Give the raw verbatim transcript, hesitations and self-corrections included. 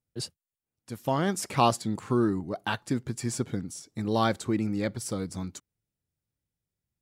Defiant's cast and crew were active participants in live tweeting the episodes on Twitter.